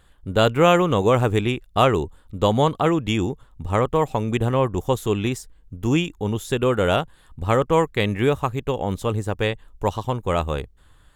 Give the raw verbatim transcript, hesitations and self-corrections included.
দাদৰা আৰু নগৰ হাভেলী আৰু দমন আৰু দিউ ভাৰতৰ সংবিধানৰ দুশ চল্লিছ (দুই) অনুচ্ছেদৰ দ্বাৰা ভাৰতৰ কেন্দ্ৰীয় শাসিত অঞ্চল হিচাপে প্ৰশাসন কৰা হয়।